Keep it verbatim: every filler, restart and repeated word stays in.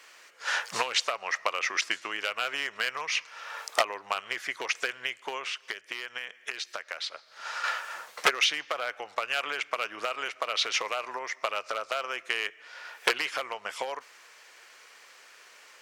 No estamos para sustituir a nadie, y menos a los magníficos técnicos que tiene esta casa. Pero sí para acompañarles, para ayudarles, para asesorarlos, para tratar de que elijan lo mejor.